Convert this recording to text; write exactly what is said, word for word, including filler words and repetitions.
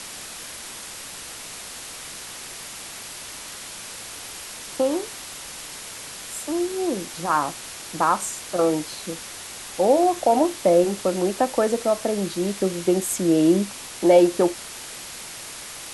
Sim, sim, já, bastante. Oh, como tem, foi muita coisa que eu aprendi, que eu vivenciei, né, e que eu